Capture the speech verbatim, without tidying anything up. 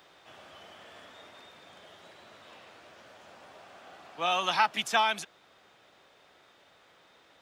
Well, the happy times...